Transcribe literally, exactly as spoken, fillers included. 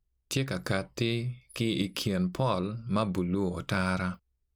tye ka kati ki i kin pol ma bulu otara.